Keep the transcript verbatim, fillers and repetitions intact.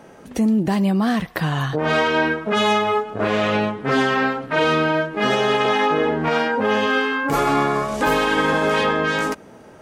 In Danimarca.